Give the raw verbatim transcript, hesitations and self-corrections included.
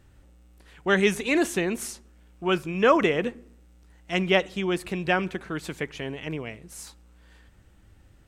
where his innocence was noted, and yet he was condemned to crucifixion anyways.